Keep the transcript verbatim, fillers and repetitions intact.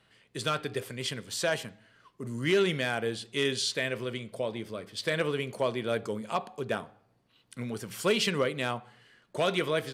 is not the definition of recession. What really matters is standard of living and quality of life. Is standard of living and quality of life going up or down? And with inflation right now, quality of life is